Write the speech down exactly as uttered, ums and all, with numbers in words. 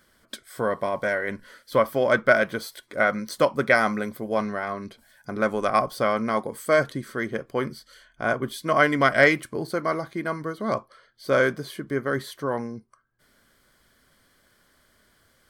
for a barbarian. So I thought I'd better just um, stop the gambling for one round and level that up. So I've now got thirty-three hit points, uh, which is not only my age, but also my lucky number as well. So this should be a very strong